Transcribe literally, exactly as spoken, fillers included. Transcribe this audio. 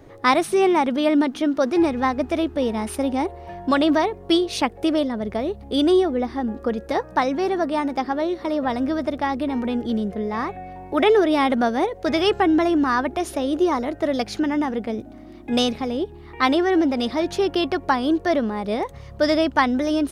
அரசியல் அறிவியல் மற்றும் பொது நிர்வாகத்துறை பேராசிரியர் முனைவர் பி சக்திவேல் அவர்கள் இணைய உலகம் குறித்து பல்வேறு வகையான தகவல்களை வழங்குவதற்காக நம்முடன் இணைந்துள்ளார். உடன் உரையாடுபவர் புதுகை பண்பலை மாவட்ட செய்தியாளர் திரு லட்சுமணன் அவர்கள். நேர்களே, அனைவரும் இந்த நிகழ்ச்சியை கேட்டு பயன்பெறுமாறு புதுகை பண்பலையின்